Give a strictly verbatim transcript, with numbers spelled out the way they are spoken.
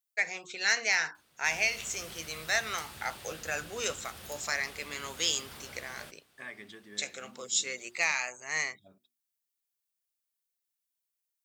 Che in Finlandia a Helsinki d'inverno a- oltre al buio fa- può fare anche meno venti gradi, Eh, che è già cioè che diverso, non puoi molto uscire di diverso. casa, eh. Esatto.